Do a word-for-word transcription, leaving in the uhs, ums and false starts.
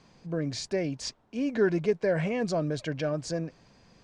Neighboring states, eager to get their hands on Mister Johnson,